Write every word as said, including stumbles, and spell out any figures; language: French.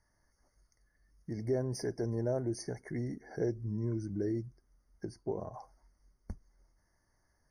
Il gagne cette année-là le circuit Het Nieuwsblad espoirs.